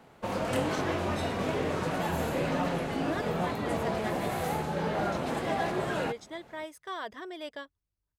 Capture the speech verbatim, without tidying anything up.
Original price का आधा मिलेगा।